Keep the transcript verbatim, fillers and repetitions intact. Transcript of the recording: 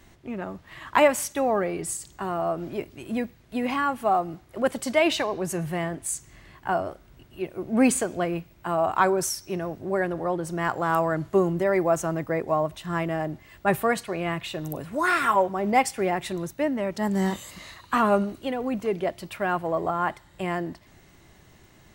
you know, I have stories. Um, you, you, you have, um, with the Today Show, it was events. Uh, you know, recently, uh, I was, you know, where in the world is Matt Lauer? And boom, there he was on the Great Wall of China. And my first reaction was, wow. My next reaction was, been there, done that. Um, you know, we did get to travel a lot. And